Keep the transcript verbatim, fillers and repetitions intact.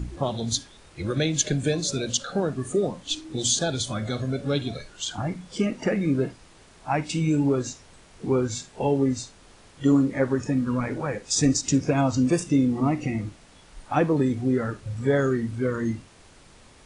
problems, he remains convinced that its current reforms will satisfy government regulators. I can't tell you that I T U was was always doing everything the right way. Since two thousand fifteen, when I came, I believe we are very, very